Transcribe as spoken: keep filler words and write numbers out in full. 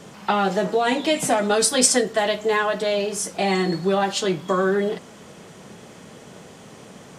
Uh, the blankets are mostly synthetic nowadays, and will actually burn